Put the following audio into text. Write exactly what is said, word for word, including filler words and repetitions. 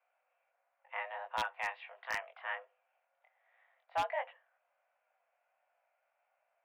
and uh, the podcast from time to time. It's all good.